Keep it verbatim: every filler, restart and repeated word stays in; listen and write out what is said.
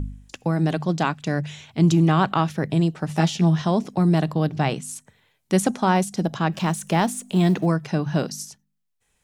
or a medical doctor and do not offer any professional health or medical advice. This applies to the podcast guests and or co-hosts.